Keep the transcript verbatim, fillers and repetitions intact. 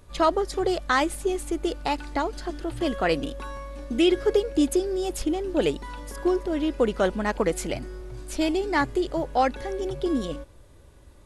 ছ বছরে আইসিএসসিতে একটাও ছাত্র ফেল করেনি। দীর্ঘদিন টিচিং নিয়ে ছিলেন বলেই স্কুল তৈরির পরিকল্পনা করেছিলেন ছেলে, নাতি ও অর্ধাঙ্গিনীকে নিয়ে।